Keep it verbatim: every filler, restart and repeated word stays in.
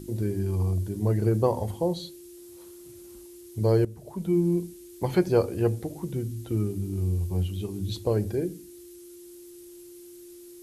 des, euh, des Maghrébins en France, bah, il y a beaucoup de... En fait, il y a, il y a beaucoup de, de, de- ouais, je veux dire, de disparités.